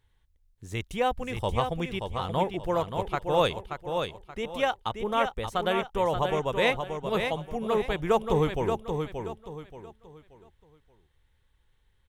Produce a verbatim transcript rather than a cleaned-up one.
যেতিয়া আপুনি সভা-সমিতিত আনৰ ওপৰত কথা কয় তেতিয়া আপোনাৰ পেচাদাৰিত্বৰ অভাৱৰ বাবে মই সম্পূৰ্ণৰূপে বিৰক্ত হৈ পৰোঁ।